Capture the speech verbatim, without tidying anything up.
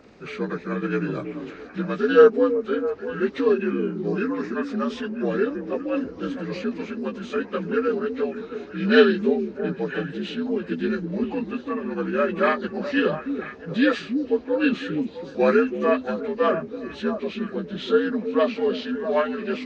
Eso realmente quería. Y en materia de puente, el hecho de que el gobierno regional financie cuarenta puentes de doscientos cincuenta y seis también es un hecho inédito, importantísimo y que tiene muy contenta la localidad ya escogida. diez por provincia, cuarenta en total, ciento cincuenta y seis en un plazo de cinco años. Y eso